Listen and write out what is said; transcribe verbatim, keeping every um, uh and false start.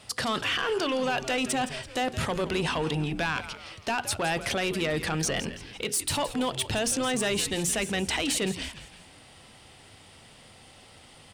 can't handle all that data, they're probably holding you back. That's where Klaviyo comes in. Its top-notch personalization and segmentation